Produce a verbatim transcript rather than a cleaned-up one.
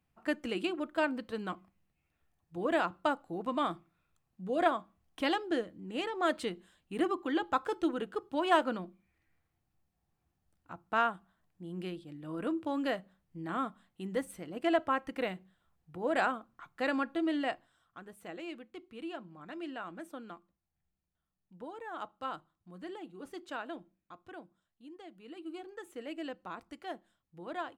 பக்கத்திலேயே உட்கார்ந்துட்டு இருந்தான். போரா அப்பா கோபமா, போரா கிளம்பு, நேரமாச்சு, இரவுக்குள்ள பக்கத்து ஊருக்கு போயாகணும். அப்பா நீங்க எல்லோரும் போங்க, நான் இந்த சிலைகளை பாத்துக்கிறேன். போரா அக்கறை மட்டும் இல்ல, அந்த சிலையை விட்டு பிரிய மனம் இல்லாம சொன்னான். போரா அப்பா முதல்ல யோசிச்சாலும் அப்புறம் இந்த விலையுயர்ந்த சிலைகளை பார்த்துக்க போரா